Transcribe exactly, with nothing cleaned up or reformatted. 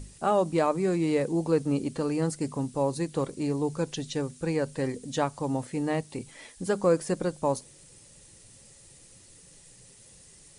a objavio ju je ugledni italijanski kompozitor i Lukačićev prijatelj Giacomo Finetti, za kojeg se pretpostavlja